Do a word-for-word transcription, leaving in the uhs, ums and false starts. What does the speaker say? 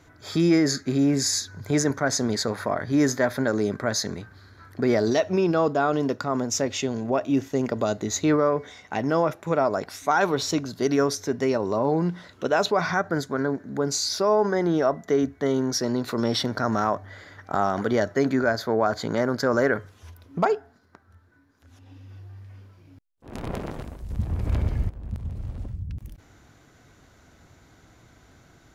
he is he's he's impressing me so far. He is definitely impressing me. But yeah, let me know down in the comment section what you think about this hero. I know I've put out like five or six videos today alone, but that's what happens when when so many update things and information come out. Um, but yeah, thank you guys for watching, and until later, bye.